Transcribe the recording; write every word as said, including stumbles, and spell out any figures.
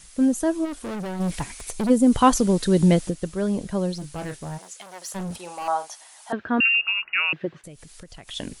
From the several foregoing facts, it is impossible to admit that the brilliant colors of butterflies and of some few moths have come for the sake of protection.